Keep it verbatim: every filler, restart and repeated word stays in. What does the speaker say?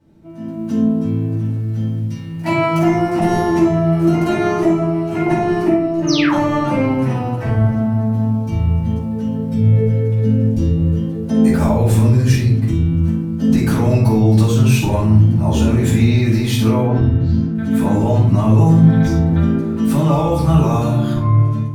Ik hou van muziek, die kronkelt als een slang, als een rivier die stroomt, van land naar land, van hoog naar laag.